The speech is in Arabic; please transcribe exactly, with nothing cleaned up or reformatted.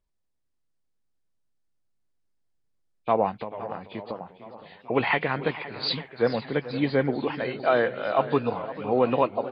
طبعا طبعا طبعا اكيد طبعا. اول حاجه عندك السي زي ما قلت لك، دي زي ما بيقولوا احنا ايه، آه، آه، اب اللغه، اللي هو اللغه الاب.